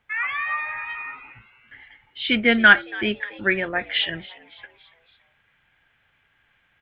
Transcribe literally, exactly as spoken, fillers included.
She did not seek re-election.